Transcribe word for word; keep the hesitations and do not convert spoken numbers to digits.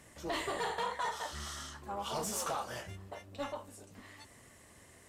外すからね。